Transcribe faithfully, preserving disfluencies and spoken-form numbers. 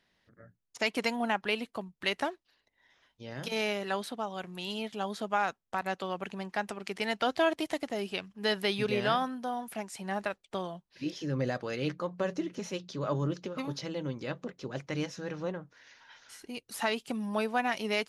Sabes que tengo una playlist completa ¿Ya? que la uso para dormir, la uso pa- para todo, porque me encanta, porque tiene todos estos artistas que te dije, desde Julie ¿Ya? London, Frank Sinatra, todo. Rígido, ¿me la podréis compartir? Que sé que igual, por último Sí, escucharla en un jam, porque igual estaría súper bueno. sí, sabéis que es muy buena y de